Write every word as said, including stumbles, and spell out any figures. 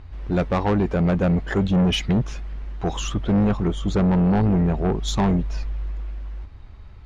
La parole est à Madame Claudine Schmid, pour soutenir le sous-amendement numéro cent huit.